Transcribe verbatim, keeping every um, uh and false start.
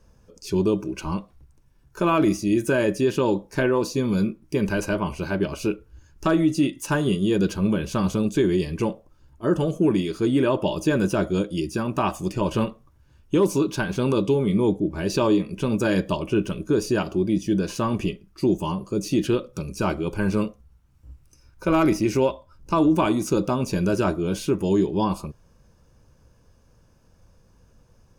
求得补偿。克拉里奇在接受 Cairo 新闻电台采访时还表示，他预计餐饮业的成本上升最为严重，儿童护理和医疗保健的价格也将大幅跳升。由此产生的多米诺骨牌效应正在导致整个西雅图地区的商品、住房和汽车等价格攀升。克拉里奇说，他无法预测当前的价格是否有望很